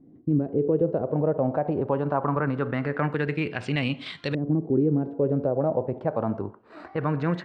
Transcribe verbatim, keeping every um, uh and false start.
किंबा एपर्यंत आपंकर टंकाटी एपर्यंत आपंकर निज बैंक अकाउंट को जदि आसी ना तेज आप कोड़े मार्च पर्यंत आप अपेक्षा करूँ। एवं जो